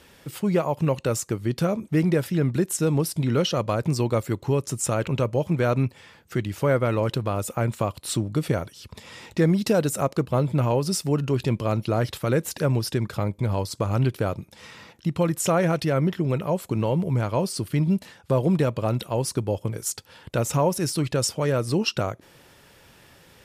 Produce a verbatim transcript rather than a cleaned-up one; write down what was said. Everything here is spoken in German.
Früher auch noch das Gewitter. Wegen der vielen Blitze mussten die Löscharbeiten sogar für kurze Zeit unterbrochen werden. Für die Feuerwehrleute war es einfach zu gefährlich. Der Mieter des abgebrannten Hauses wurde durch den Brand leicht verletzt. Er musste im Krankenhaus behandelt werden. Die Polizei hat die Ermittlungen aufgenommen, um herauszufinden, warum der Brand ausgebrochen ist. Das Haus ist durch das Feuer so stark